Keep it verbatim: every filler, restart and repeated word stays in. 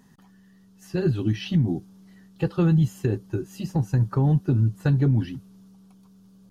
seize rue Chimot, quatre-vingt-dix-sept, six cent cinquante, M'Tsangamouji